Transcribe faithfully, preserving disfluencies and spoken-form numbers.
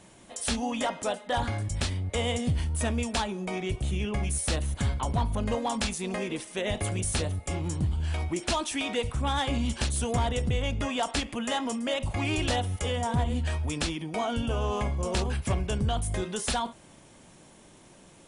To your brother, eh? Tell me why we dey kill we self. I want for no one reason we dey fet we self. Mm. We country they cry, so I dey beg do your people let me make we left. Eh? We need one love from the north to the south.